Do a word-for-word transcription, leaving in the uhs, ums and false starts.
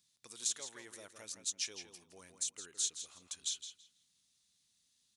but the discovery of their presence chilled the buoyant spirits of the hunters.